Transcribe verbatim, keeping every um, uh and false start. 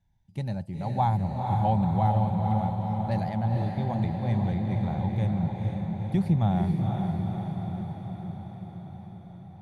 Cái này là chuyện đã qua rồi thì thôi mình qua thôi, nhưng mà đây là em đang đưa cái quan điểm của em về cái việc là ok, mình trước khi mà